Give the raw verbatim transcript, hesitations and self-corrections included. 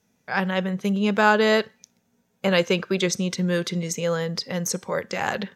and I've been thinking about it, and I think we just need to move to New Zealand and support Dad